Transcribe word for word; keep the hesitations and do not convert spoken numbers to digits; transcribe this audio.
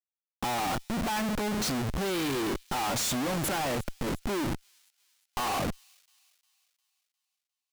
啊，一般都只会啊使用在腹部啊